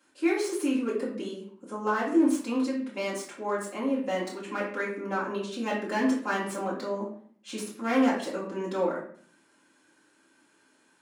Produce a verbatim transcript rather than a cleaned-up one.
Curious to see who it could be, with a lively instinctive advance towards any event which might break the monotony she had begun to find somewhat dull, she sprang up to open the door.